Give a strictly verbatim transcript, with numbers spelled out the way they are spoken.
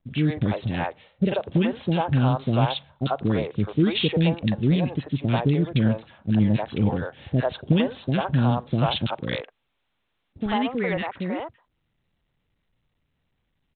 Dream price tag. Hit up quince.com slash upgrade for free shipping and three hundred sixty-five day returns on your next order. That's quince.com slash upgrade. Planning for your next trip?